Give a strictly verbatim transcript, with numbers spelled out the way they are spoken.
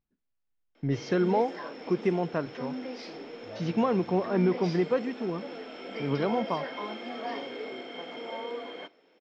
mais seulement côté mental, tu vois. Physiquement, elle me, con- elle me convenait pas du tout, hein. Mais vraiment pas.